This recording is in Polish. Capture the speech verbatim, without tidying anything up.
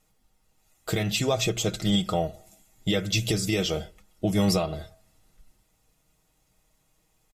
Kręciła się przed kliniką, jak dzikie zwierzę, uwiązane.